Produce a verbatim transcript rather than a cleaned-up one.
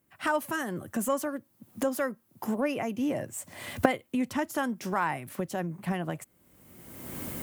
How fun, because those are those are great ideas. But you touched on drive, which I'm kind of like,